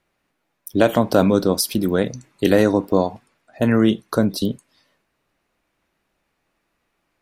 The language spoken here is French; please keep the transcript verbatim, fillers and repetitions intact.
L'Atlanta Motor Speedway et l'aéroport Henry County.